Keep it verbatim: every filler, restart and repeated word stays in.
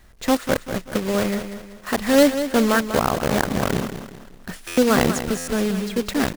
Chofer, the lawyer, had heard from Mark Wilder that morning a few lines proclaiming his return.